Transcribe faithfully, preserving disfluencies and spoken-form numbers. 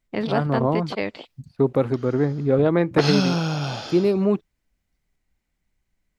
Es Ah, bastante no, chévere. súper, súper bien. Y obviamente, Heidi, tiene mucho